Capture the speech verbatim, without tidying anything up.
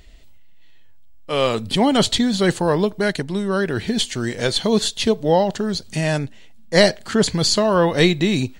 Uh, join us Tuesday for a look back at Blue Raider history as host Chip Walters and at Chris Massaro A D